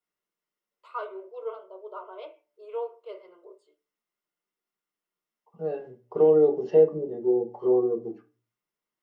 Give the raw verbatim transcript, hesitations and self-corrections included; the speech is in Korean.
다 요구를 한다고 나라에? 이렇게 되는 거지. 그래, 그러려고 세금 내고 그러려고